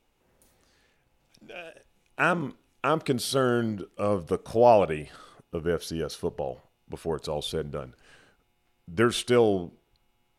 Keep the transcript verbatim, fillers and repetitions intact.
I'm I'm concerned of the quality of F C S football before it's all said and done. There's still